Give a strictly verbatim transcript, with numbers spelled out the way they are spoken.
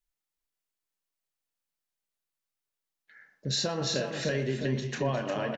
The sunset faded into twilight.